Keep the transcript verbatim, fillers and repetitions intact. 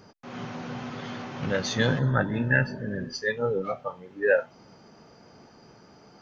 Nació en Malinas en el seno de una familia